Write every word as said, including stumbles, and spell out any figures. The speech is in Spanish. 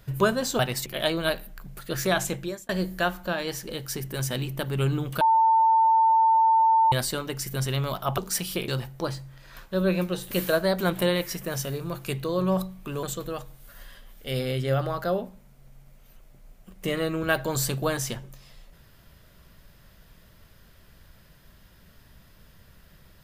Después de eso apareció, hay una, o sea, se piensa que Kafka es existencialista, pero nunca de existencialismo apareció después. Por ejemplo, lo que trata de plantear el existencialismo es que todos los que nosotros eh, llevamos a cabo tienen una consecuencia.